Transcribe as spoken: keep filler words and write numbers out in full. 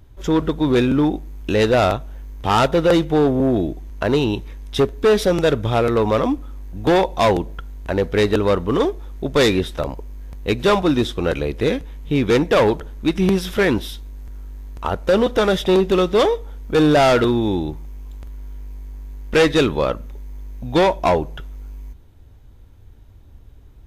చోటుకు వెళ్ళు లేదా పాతదైపోవు అని చెప్పే సందర్భాలలో మనం గో అవుట్ అనే ప్రేజల్ వర్బ్ ను ఉపయోగిస్తాము. ఎగ్జాంపుల్ తీసుకున్నట్లయితే he went out with his friends. అతను తన స్నేహితులతో వెళ్ళాడు. Phrasal verb go out.